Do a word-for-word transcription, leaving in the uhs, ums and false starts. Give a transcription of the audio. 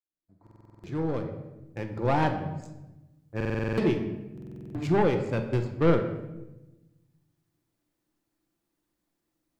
joy and gladness, and many rejoice at this birth.